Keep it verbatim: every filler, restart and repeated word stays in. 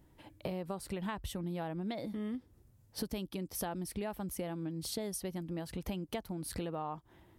eh, vad skulle den här personen göra med mig? Mm. Så tänker jag inte så här, men skulle jag fantisera om en tjej så vet jag inte om jag skulle tänka att hon skulle vara